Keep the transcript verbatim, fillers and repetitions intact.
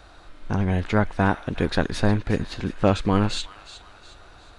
And I'm going to drag that and do exactly the same, put it to the first minus.